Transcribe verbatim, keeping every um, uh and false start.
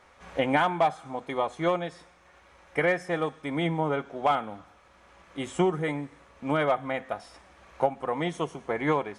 En ambas motivaciones crece el optimismo del cubano y surgen nuevas metas, compromisos superiores